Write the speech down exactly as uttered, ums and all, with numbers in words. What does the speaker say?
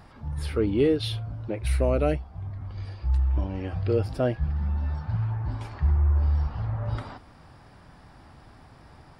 three years next Friday, my uh, birthday.